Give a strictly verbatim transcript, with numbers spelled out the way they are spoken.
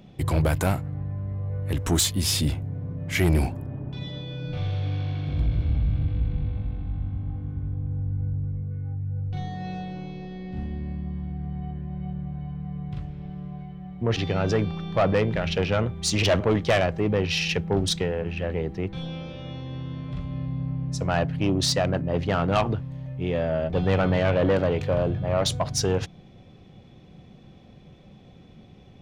Et combattant, elle pousse ici, chez nous. Moi, j'ai grandi avec beaucoup de problèmes quand j'étais jeune. Puis si j'avais pas eu le karaté, ben je sais pas où j'aurais été. Ça m'a appris aussi à mettre ma vie en ordre et euh, devenir un meilleur élève à l'école, meilleur sportif.